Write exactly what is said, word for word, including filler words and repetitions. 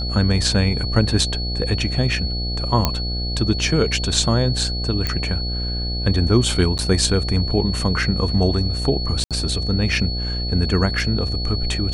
I may say, apprenticed to education, to art, to the church, to science, to literature, and in those fields they served the important function of moulding the thought processes of the nation in the direction of the perpetuity